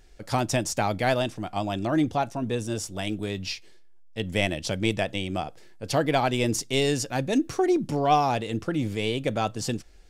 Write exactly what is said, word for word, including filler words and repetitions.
a content style guideline for my online learning platform business, Language Advantage. So I've made that name up. The target audience is, I've been pretty broad and pretty vague about this information.